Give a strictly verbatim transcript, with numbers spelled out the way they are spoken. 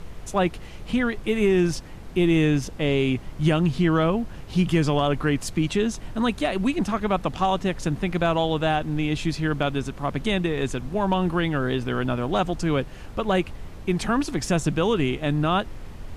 It's like here it is. It is a young hero. He gives a lot of great speeches. And like, yeah, we can talk about the politics and think about all of that and the issues here about is it propaganda, is it warmongering, or is there another level to it? But like, in terms of accessibility and not